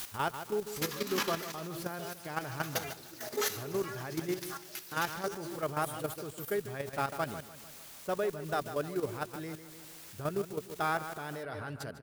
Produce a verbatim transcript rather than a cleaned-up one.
हातको फुर्तिलोपन अनुसार काँड हान्दा धनुर्धारीले आँखाको प्रभाव जस्तो सुकै भए तापनि सबैभन्दा बलियो हातले धनुको तार तानेर हान्छन्।